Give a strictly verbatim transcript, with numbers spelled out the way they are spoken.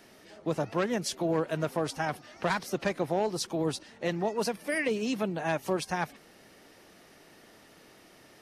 with a brilliant score in the first half, perhaps the pick of all the scores in what was a fairly even uh, first half.